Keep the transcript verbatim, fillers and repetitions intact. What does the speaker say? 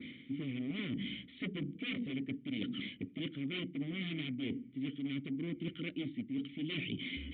سبب كارثة لك الطريق الطريق هذا يطلعها العباد، طريق نعتبروه طريق رئيسي، طريق فلاحي.